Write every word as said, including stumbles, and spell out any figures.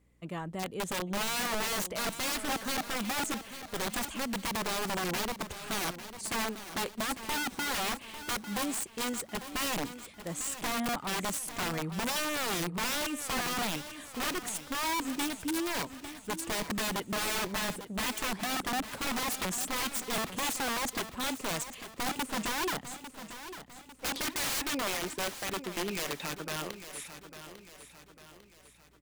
God, that is a long list and far from comprehensive, but I just had to get it all the way right at the top. So, but not very far, but this is a thing, the scam artist story. Why? Why so why? What explains the appeal? Let's talk about it now with Rachel Hampton, co-host of Slate's In Case You Missed It podcast. Thank you for joining us. Thank you for having me. I'm so excited to be here to talk about